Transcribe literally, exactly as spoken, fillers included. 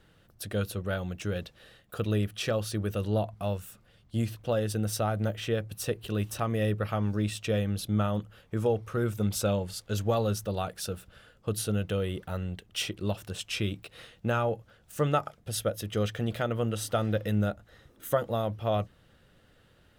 to go to Real Madrid could leave Chelsea with a lot of youth players in the side next year, particularly Tammy Abraham, Reece James, Mount, who've all proved themselves, as well as the likes of Hudson-Odoi and Ch- Loftus-Cheek. Now, from that perspective, George, can you kind of understand it in that Frank Lampard